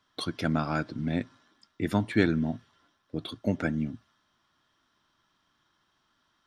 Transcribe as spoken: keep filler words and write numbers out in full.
votre camarade mais, éventuellement, votre compagnon.